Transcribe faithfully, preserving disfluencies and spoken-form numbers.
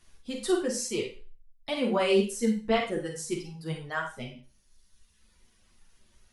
He took a sip. Anyway, it seemed better than sitting doing nothing.